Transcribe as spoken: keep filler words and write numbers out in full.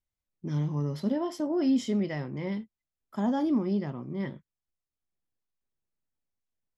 なるほど。それはすごいいい趣味だよね。体にもいいだろうね。